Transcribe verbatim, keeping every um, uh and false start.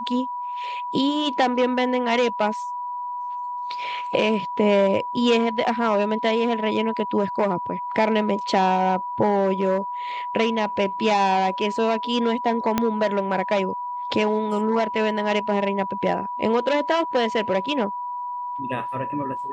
aquí y también venden arepas. Este, y es, de- ajá, obviamente ahí es el relleno que tú escojas, pues, carne mechada, pollo, reina pepiada, que eso aquí no es tan común verlo en Maracaibo, que en un, un lugar te vendan arepas de reina pepiada. En otros estados puede ser, pero aquí no. Mira, ahora que me hablaste